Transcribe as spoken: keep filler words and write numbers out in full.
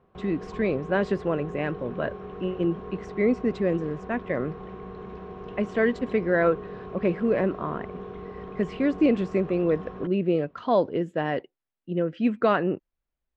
two extremes. That's just one example, but in experiencing the two ends of the spectrum, I started to figure out, okay, who am I? Because here's the interesting thing with leaving a cult is that, you know, if you've gotten